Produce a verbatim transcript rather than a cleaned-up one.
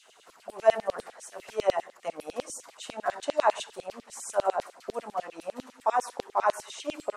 guvernul să fie demis și în același timp să urmărim pas cu pas și